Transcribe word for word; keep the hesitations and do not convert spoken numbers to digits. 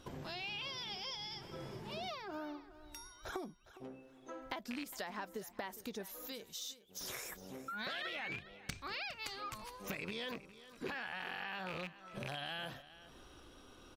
At least I have this basket of fish. Fabian! Fabian? Uh, uh.